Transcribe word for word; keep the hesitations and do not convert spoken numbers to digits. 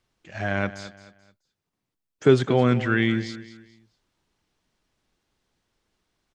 at physical injuries,